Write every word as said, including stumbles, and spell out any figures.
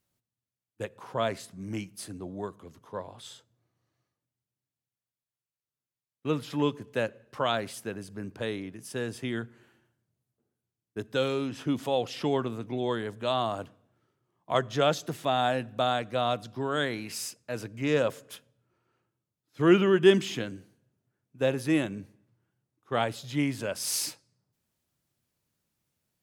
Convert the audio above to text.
that Christ meets in the work of the cross. Let's look at that price that has been paid. It says here that those who fall short of the glory of God are justified by God's grace as a gift through the redemption that is in Christ Jesus.